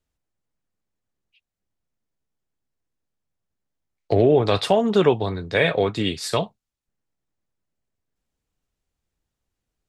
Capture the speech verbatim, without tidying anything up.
오, 나 처음 들어보는데? 어디 있어?